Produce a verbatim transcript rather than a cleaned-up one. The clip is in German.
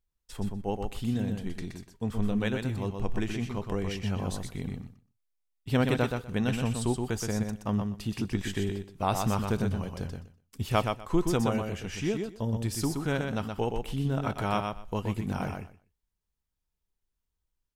von Bob Keener entwickelt und von der Melody Hall Publishing Corporation herausgegeben. Ich habe mir gedacht, wenn er schon so präsent am Titelbild steht, was macht er denn heute? Ich habe kurz einmal recherchiert und die Suche nach Bob Keener ergab Original.